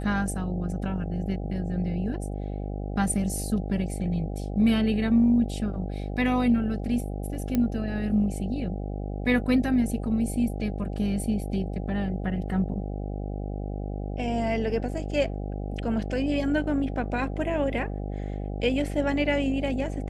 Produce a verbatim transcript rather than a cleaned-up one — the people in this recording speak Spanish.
casa o vas a trabajar desde, desde donde vivas, va a ser súper excelente. Me alegra mucho. Pero bueno, lo triste es que no te voy a ver muy seguido. Pero cuéntame así cómo hiciste, por qué decidiste irte para el, para el campo. Eh, lo que pasa es que como estoy viviendo con mis papás por ahora, ellos se van a ir a vivir allá, se